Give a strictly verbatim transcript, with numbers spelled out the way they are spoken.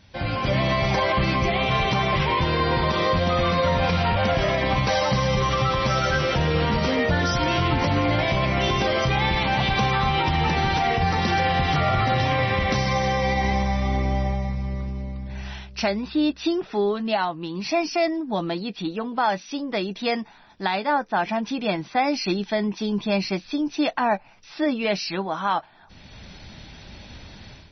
晨曦轻拂，鸟鸣声声，我们一起拥抱新的一天。来到早上七点三十一分，今天是星期二，四月十五号。